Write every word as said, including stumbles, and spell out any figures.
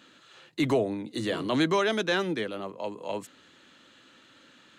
igång igen. Om vi börjar med den delen av, av, av